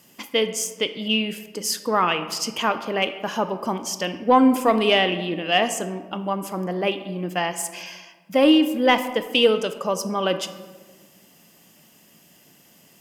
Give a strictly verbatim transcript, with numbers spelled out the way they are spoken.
methods that you've described to calculate the Hubble constant, one from the early universe and, and one from the late universe, they've left the field of cosmology